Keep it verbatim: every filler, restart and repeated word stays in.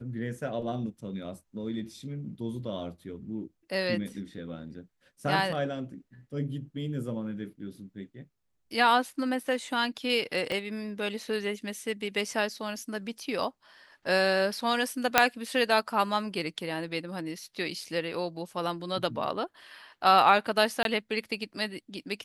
bireysel alan da tanıyor aslında. O iletişimin dozu da artıyor. Bu Evet. kıymetli bir şey bence. Sen Yani Tayland'a gitmeyi ne zaman hedefliyorsun peki? ya aslında mesela şu anki e, evimin böyle sözleşmesi bir beş ay sonrasında bitiyor. Ee, sonrasında belki bir süre daha kalmam gerekir, yani benim hani stüdyo işleri o bu falan buna da bağlı. Aa, arkadaşlarla hep birlikte gitme, gitmek